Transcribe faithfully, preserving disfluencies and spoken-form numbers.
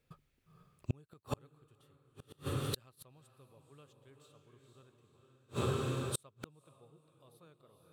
ମୁଁ ଏକ ଘର ଖୋଜୁଛି ଯାହା ସମସ୍ତ ବହୁଳ ଷ୍ଟ୍ରିଟ୍ ସବୁରୁ ଦୂରରେ ଥିବ। ଶବ୍ଦ ମୋତେ ବହୁତ ଅସହ୍ୟକର ହୁଏ।